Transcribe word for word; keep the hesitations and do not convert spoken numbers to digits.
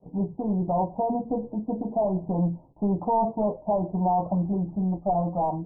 receive alternative certification through coursework taken while completing the programme.